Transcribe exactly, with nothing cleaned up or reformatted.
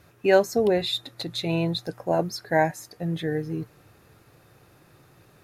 He also wished to change the club's crest and jersey.